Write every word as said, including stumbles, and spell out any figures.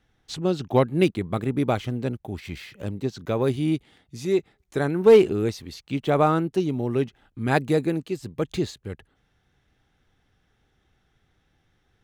ژٕ منٛز گۄڈٕنِکۍ مغربی باشندٕن کوٗشش، أمۍ دِژ گوٲہی زِ ترٛٮ۪نوٲے ٲس وِسکی چٮ۪وان تہٕ یِمو لٔج میک گیگن کِس بٔٹھِس پٮ۪ٹھ